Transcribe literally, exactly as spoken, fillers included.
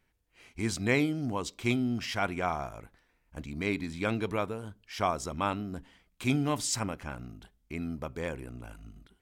His name was King Shahryar, and he made his younger brother, Shah Zaman, king of Samarkand in Barbarian land.